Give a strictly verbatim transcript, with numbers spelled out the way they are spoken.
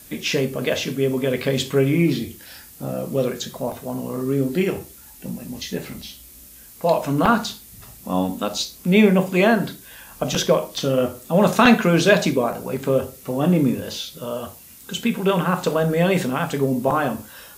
its shape, I guess you'll be able to get a case pretty easy. Uh, whether it's a cloth one or a real deal, don't make much difference. Apart from that, well, that's near enough the end. I've just got, uh, I want to thank Rossetti, by the way, for, for lending me this, because uh, people don't have to lend me anything. I have to go and buy them.